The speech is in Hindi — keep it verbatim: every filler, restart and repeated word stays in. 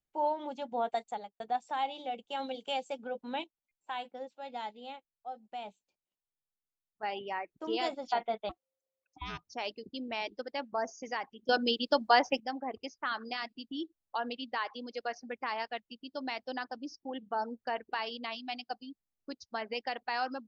वो मुझे बहुत अच्छा लगता था, सारी लड़कियां मिलके ऐसे ग्रुप में साइकिल्स पर जा रही हैं और बेस्ट। भाई यार तुम ये कैसे अच्छा जाते थे? अच्छा है, क्योंकि मैं तो पता है बस से जाती थी, और मेरी तो बस एकदम घर के सामने आती थी, और मेरी दादी मुझे बस में बिठाया करती थी, तो मैं तो ना कभी स्कूल बंक कर पाई, ना ही मैंने कभी कुछ मजे कर पाए, और मैं